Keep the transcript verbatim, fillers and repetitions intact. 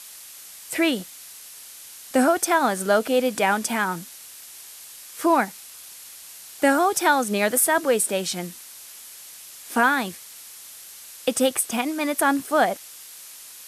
three. The hotel is located downtown. four. The hotel is near the subway station. five. It takes ten minutes on foot